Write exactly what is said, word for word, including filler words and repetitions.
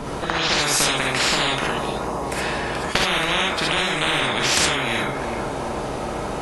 Where is this sounding comfortable? What I want to do now is show you.